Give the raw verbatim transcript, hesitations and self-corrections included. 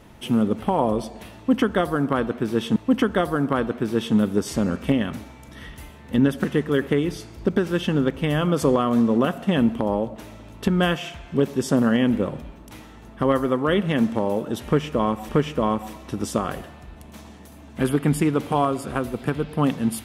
or the paws, which are governed by the position, which are governed by the position of the center cam. In this particular case, the position of the cam is allowing the left-hand pawl to mesh with the center anvil. However, the right-hand pawl is pushed off, pushed off to the side. As we can see, the paws has the pivot point and